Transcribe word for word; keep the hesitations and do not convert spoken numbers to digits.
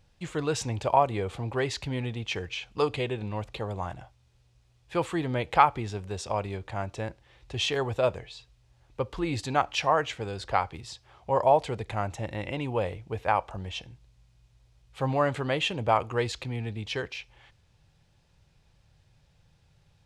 Thank you for listening to audio from Grace Community Church, located in North Carolina. Feel free to make copies of this audio content to share with others, but please do not charge for those copies or alter the content in any way without permission. For more information about Grace Community Church,